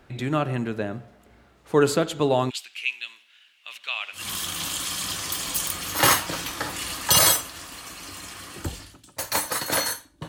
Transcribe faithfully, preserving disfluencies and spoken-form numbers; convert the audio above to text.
Do not hinder them, for to such belongs the kingdom of God.